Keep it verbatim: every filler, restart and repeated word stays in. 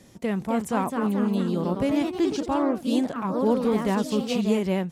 în fața Uniunii Europene, principalul fiind acordul de asociere.